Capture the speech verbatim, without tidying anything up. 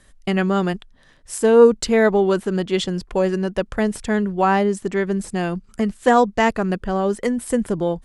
In a moment, so terrible was the magician's poison that the prince turned white as the driven snow, and fell back on the pillows insensible.